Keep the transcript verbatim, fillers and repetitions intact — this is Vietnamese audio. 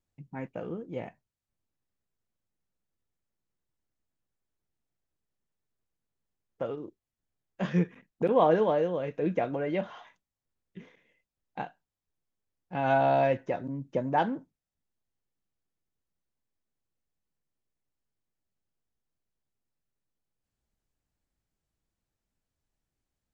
Hoại tử, dạ. Tử. Đúng rồi, đúng rồi, đúng rồi, tử trận bộ này chứ. À, à, trận trận đánh.